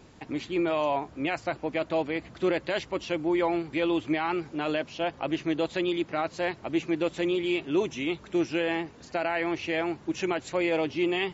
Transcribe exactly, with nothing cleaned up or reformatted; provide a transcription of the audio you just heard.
Myślimy o miastach powiatowych, które też potrzebują wielu zmian na lepsze, abyśmy docenili pracę, abyśmy docenili ludzi, którzy starają się utrzymać swoje rodziny.